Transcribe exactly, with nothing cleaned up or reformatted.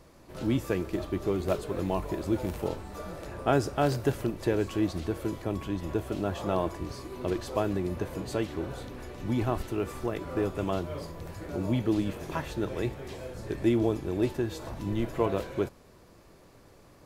We think it's because that's what the market is looking for. As, as different territories and different countries and different nationalities are expanding in different cycles, we have to reflect their demands. And we believe passionately that they want the latest new product with